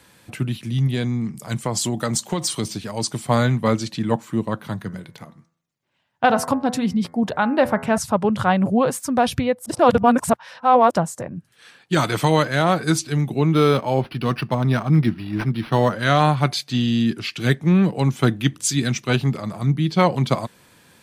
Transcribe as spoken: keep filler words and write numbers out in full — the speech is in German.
natürlich Linien einfach so ganz kurzfristig ausgefallen, weil sich die Lokführer krank gemeldet haben. Ja, das kommt natürlich nicht gut an. Der Verkehrsverbund Rhein-Ruhr ist zum Beispiel jetzt nicht heute Bahn. How war das denn? Ja, der V R R ist im Grunde auf die Deutsche Bahn ja angewiesen. Die V R R hat die Strecken und vergibt sie entsprechend an Anbieter, unter anderem